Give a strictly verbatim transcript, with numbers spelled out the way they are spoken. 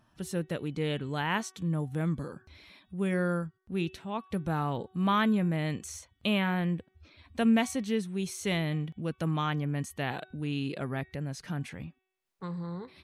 episode that we did last November, where we talked about monuments and the messages we send with the monuments that we erect in this country. Mm-hmm.